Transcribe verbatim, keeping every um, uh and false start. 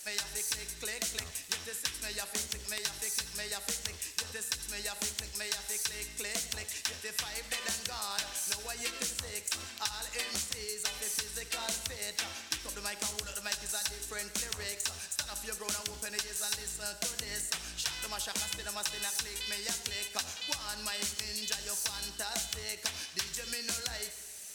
Me have to click, click, click. Get the six, me have to click, me have to click, me have to click. Get the six, me have to click, me have to click, click, click. Get the five dead and gone. Now I get the six. All M Cs of the physical fit. Pick up the mic and hold up the mic is a different lyrics. Stand up your ground and open the ears and listen to this. Shot them a shot and spin them a spin and click, me a click. One mic ninja, you're fantastic. D J me no like.